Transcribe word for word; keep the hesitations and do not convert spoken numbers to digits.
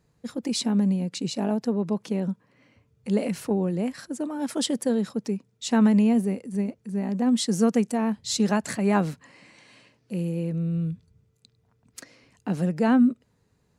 צריך אותי שם אני אהיה. כשהיא שאלה אותו בבוקר לאיפה הוא הולך, אז הוא אמר, איפה שצריך אותי. שם אני אהיה, זה, זה, זה האדם שזאת הייתה שירת חייו. אבל גם